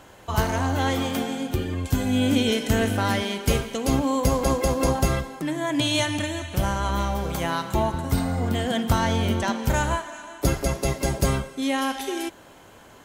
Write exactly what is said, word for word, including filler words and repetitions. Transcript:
อะไรที่เธอใส่ติดตัวเนื้อเนียนหรือเปล่าอยากขอเข้าเดินไปจับพระอยากคิด